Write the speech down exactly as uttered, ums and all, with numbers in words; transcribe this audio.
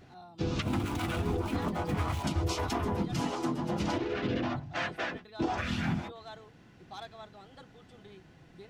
గారు ఈ పాలకవర్గం అందరూ కూర్చుండి